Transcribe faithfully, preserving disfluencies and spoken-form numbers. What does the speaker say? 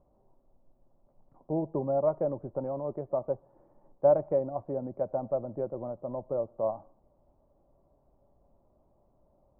puuttuu meidän rakennuksista, niin on oikeastaan se tärkein asia, mikä tämän päivän tietokonetta nopeuttaa.